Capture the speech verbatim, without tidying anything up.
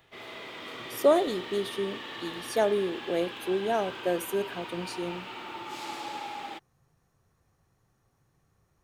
所以必须以效率为主要的思考中心。